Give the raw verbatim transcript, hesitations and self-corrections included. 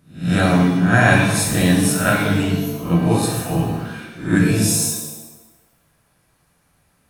The young man stands underneath a waterfall with his